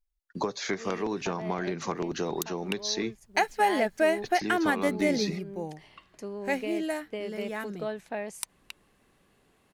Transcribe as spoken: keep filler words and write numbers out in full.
Godfrey Farrugia, Marlene Farrugia u Joe Mizzi. Efelepe pe amade delihibo. To get the, the football first.